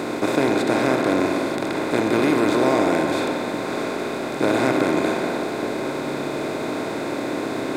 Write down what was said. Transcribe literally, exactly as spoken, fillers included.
the things to happen in believers' lives that happened